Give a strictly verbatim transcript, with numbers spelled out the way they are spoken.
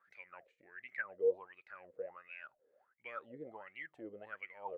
until next year. He kind of goes over the time frame on that. But you can go on YouTube, and they have like all their